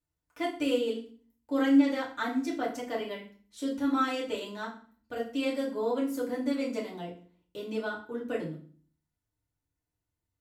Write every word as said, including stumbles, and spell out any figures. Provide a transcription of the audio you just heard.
ഖത്തേയിൽ കുറഞ്ഞത് അഞ്ച് പച്ചക്കറികൾ, ശുദ്ധമായ തേങ്ങ, പ്രത്യേക ഗോവൻ സുഗന്ധവ്യഞ്ജനങ്ങൾ എന്നിവ ഉൾപ്പെടുന്നു.